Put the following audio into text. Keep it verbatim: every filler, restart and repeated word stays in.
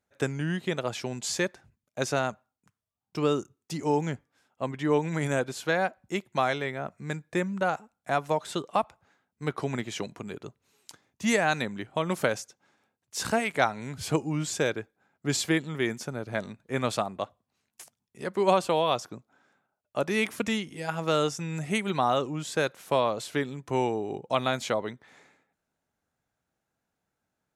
den nye generation Z, altså, du ved, de unge, og med de unge mener jeg desværre ikke mig længere, men dem, der er vokset op med kommunikation på nettet. De er nemlig, hold nu fast, tre gange så udsatte ved svindel ved internethandel end os andre. Jeg blev også overrasket. Og det er ikke fordi, jeg har været sådan helt vildt meget udsat for svindel på online shopping.